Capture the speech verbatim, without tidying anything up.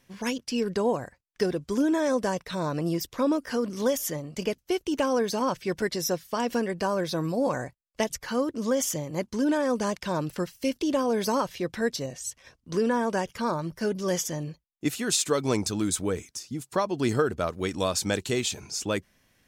right to your door. Go to Blue Nile dot com and use promo code LISTEN to get fifty dollars off your purchase of five hundred dollars or more. That's code LISTEN at Blue Nile dot com for fifty dollars off your purchase. Blue Nile dot com, code LISTEN. If you're struggling to lose weight, you've probably heard about weight loss medications like